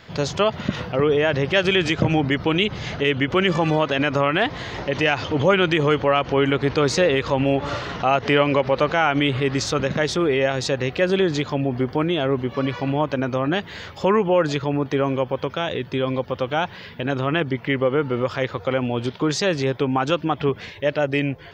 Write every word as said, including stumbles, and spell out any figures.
যথেষ্ট আৰু এয়া ঢেকিয়াজুলিৰ যিসমূহ বিপণী এই বিপণীসমূহত এনেধৰণে এতিয়া উভয় নদী হৈ পৰা পৰিলক্ষিত হৈছে এইসমূহ তিৰংগ পতাকা আমি এই দৃশ্য দেখাইছোঁ এয়া হৈছে ঢেকিয়াজুলিৰ যিসমূহ বিপণী আৰু বিপণীসমূহত এনেধৰণে সৰু বৰ যিসমূহ তিৰংগ পতাকা এই তিৰংগ পতাকা এনেধৰণে বিক্ৰীৰ বাবে ব্যৱসায়ীসকলে মজুত কৰিছে যিহেতু মাজত মাথো এটা দিন